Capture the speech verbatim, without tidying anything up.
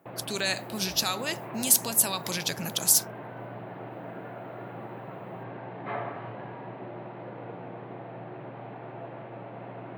które pożyczały, nie spłacała pożyczek na czas.